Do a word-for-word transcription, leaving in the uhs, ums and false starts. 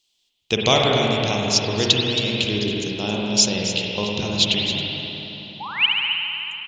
The Barbicane Palace originally included the Nile Mosaic of Palestrina.